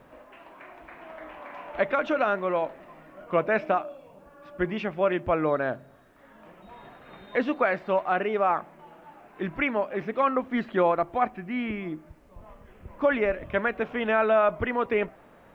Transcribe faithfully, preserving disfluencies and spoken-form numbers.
E calcio d'angolo, con la testa spedisce fuori il pallone. E su questo arriva il primo e il secondo fischio da parte di Collier, che mette fine al primo tempo.